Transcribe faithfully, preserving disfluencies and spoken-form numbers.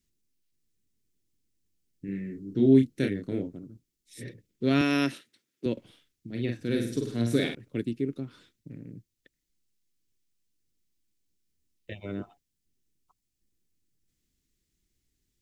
うん、どう言ったらいいのかもわからない。うわー、ちょっと、まあいいや、とりあえずちょっと話そうや。これでいけるか。うん。やばいな